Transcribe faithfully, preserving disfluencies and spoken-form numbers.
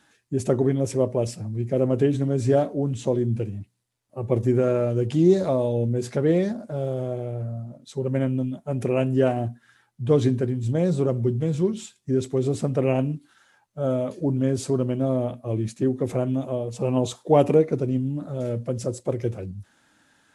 i està cobrint la seva plaça. Vull dir que ara mateix només hi ha un sol interí. A partir d'aquí, el mes que ve, eh, segurament entraran ja dos interins més durant vuit mesos i després es centraran eh, un mes segurament a, a l'estiu, que faran, eh, seran els quatre que tenim eh, pensats per aquest any.